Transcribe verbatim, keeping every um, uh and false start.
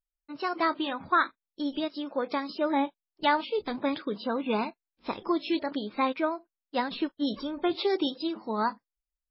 将大变化，以便激活张修雷、杨旭等本土球员。在过去的比赛中，杨旭已经被彻底激活。